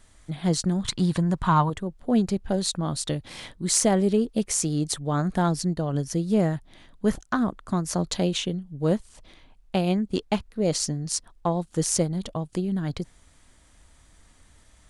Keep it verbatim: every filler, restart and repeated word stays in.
has not even the power to appoint a postmaster whose salary exceeds one thousand dollars a year without consultation with and the acquiescence of the Senate of the United States.